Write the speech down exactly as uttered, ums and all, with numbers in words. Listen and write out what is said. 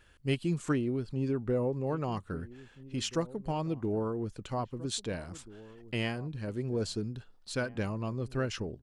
Making free with neither bell nor knocker, he struck upon the door with the top of his staff, and, having listened, sat down on the threshold.